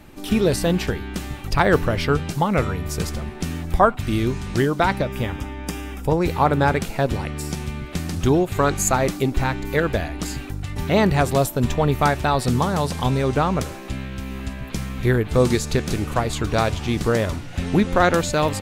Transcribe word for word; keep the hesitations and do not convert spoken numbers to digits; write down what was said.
keyless entry, tire pressure monitoring system, park view rear backup camera, fully automatic headlights, dual front side impact airbags, and has less than twenty-five thousand miles on the odometer. Here at Bogus Tipton Chrysler Dodge Jeep Ram, we pride ourselves